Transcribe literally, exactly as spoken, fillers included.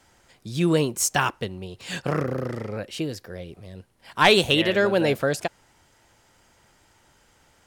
You ain't stopping me. She was great, man. I hated yeah, her when that. they first got